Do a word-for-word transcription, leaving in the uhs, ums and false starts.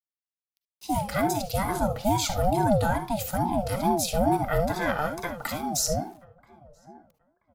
Hier kann sich die Europäische Union deutlich von Interventionen anderer Art abgrenzen.